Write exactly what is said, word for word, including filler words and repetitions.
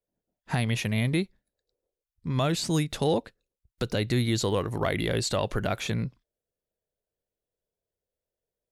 Hamish and Andy, mostly talk, but they do use a lot of radio style production.